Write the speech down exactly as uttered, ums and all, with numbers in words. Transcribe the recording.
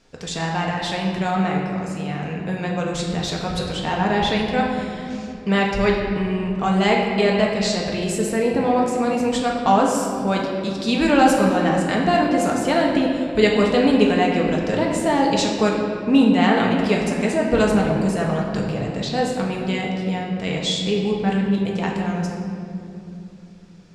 kapcsolatos elvárásainkra, meg az ilyen önmegvalósítással kapcsolatos elvárásainkra, mert hogy a legérdekesebb része szerintem a maximalizmusnak az, hogy így kívülről azt gondolná az ember, hogy ez azt jelenti, hogy akkor te mindig a legjobbra törekszel, és akkor minden, amit kiadsz a kezedből, az nagyon közel van a tökéleteshez, ami ugye egy ilyen teljes tévút, mert hogy mi egyáltalán az